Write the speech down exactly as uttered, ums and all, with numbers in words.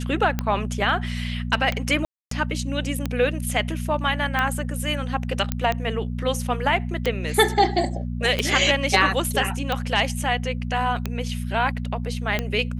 rüberkommt, ja. Aber in dem Moment habe ich nur diesen blöden Zettel vor meiner Nase gesehen und habe gedacht, bleib mir lo- bloß vom Leib mit dem Mist. Ne, ich habe ja nicht ja, gewusst, klar. dass die noch gleichzeitig da mich fragt, ob ich meinen Weg